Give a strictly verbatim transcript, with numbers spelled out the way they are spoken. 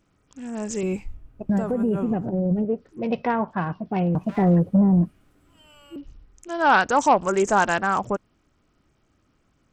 นั่นน่ะสิแต่แต่ก็ดีมันแบบที่แบบเออไม่ได้ไม่ได้ก้าวขาเข้าไปเข้าไปที่นั่นอะนั่นแหละเจ้าของบริษัทอะนะคน